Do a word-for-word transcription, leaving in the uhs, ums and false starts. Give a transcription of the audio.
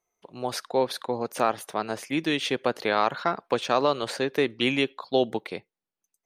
Московського царства наслідуючи патріарха, почало носити білі клобуки